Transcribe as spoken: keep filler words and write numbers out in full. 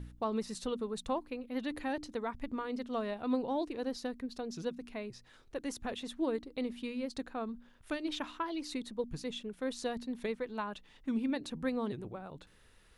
While Missus Tulliver was talking, it had occurred to the rapid-minded lawyer, among all the other circumstances of the case, that this purchase would, in a few years to come, furnish a highly suitable position for a certain favourite lad whom he meant to bring on in the world.